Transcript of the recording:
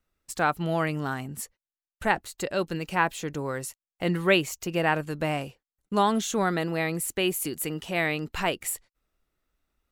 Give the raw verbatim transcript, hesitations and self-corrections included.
stop mooring lines, prepped to open the capture doors, and raced to get out of the bay. Longshoremen wearing spacesuits and carrying pikes